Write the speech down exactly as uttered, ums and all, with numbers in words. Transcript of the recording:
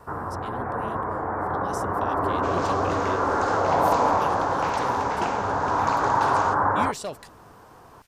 It's Annual Brand for less than five K. And then jump in again. You yourself